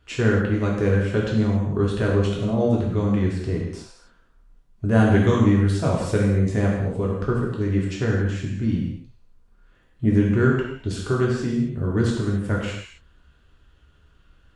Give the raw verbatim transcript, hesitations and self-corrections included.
Cherokee, like the Châtillon, were established on all the de Gondi estates. Madame de Gondi herself setting the example of what a perfect lady of charity should be. Neither dirt, discourtesy, nor risk of infection